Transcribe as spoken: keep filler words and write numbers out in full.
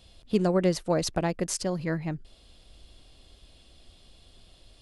He lowered his voice, but I could still hear him.